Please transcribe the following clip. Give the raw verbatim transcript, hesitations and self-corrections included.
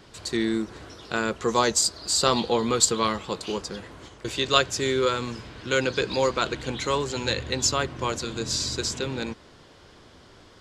to uh, provide some or most of our hot water. If you'd like to um, learn a bit more about the controls and the inside parts of this system, then